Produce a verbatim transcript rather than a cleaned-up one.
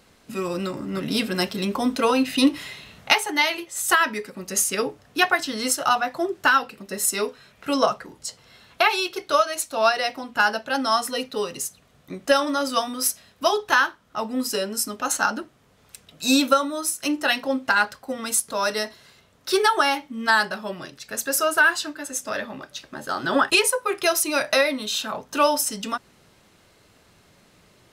no, no livro, né, que ele encontrou, enfim. Essa Nellie sabe o que aconteceu e a partir disso ela vai contar o que aconteceu pro Lockwood. É aí que toda a história é contada para nós leitores. Então nós vamos voltar alguns anos no passado e vamos entrar em contato com uma história que não é nada romântica. As pessoas acham que essa história é romântica, mas ela não é. Isso porque o senhor Earnshaw trouxe de uma